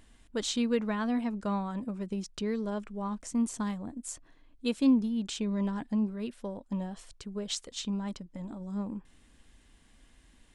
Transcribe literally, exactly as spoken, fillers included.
But she would rather have gone over these dear-loved walks in silence, if indeed she were not ungrateful enough to wish that she might have been alone.